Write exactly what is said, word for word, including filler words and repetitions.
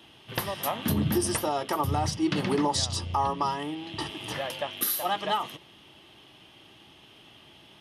This is the kind of last evening we lost our mind. What happened now?